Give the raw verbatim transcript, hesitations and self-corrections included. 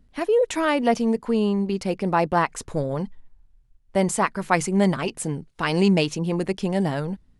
Have you tried letting the queen be taken by Black's pawn, then sacrificing the knights and finally mating him with the king alone?